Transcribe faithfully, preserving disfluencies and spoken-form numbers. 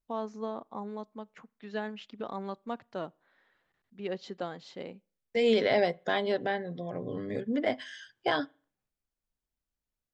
fazla anlatmak, çok güzelmiş gibi anlatmak da bir açıdan şey. Değil, evet, bence ben de doğru bulmuyorum. Bir de ya